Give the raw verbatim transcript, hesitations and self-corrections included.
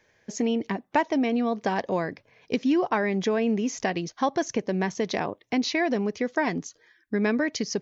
listening at beth emanuel dot org. If you are enjoying these studies, help us get the message out and share them with your friends. Remember to support